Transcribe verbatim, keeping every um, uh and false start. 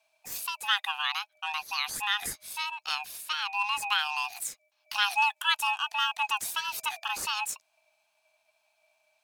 Vet wakker worden omdat je er 's nachts fun en fabulous bij ligt. Krijg nu korting oplopend tot vijftig procent